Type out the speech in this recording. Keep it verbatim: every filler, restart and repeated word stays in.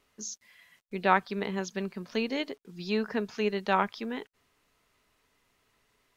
Your document has been completed. View completed document.